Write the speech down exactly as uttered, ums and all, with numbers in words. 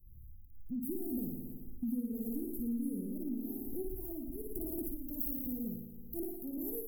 જેમાં યુવાજી છેલ્લી ઓવરમાં ઉઠાઉઠી ત્રણ છક્કા ફટકાર્યા અને અમારી